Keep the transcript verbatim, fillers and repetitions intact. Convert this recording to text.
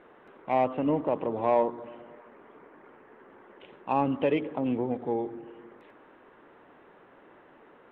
आसनों का प्रभाव आंतरिक अंगों को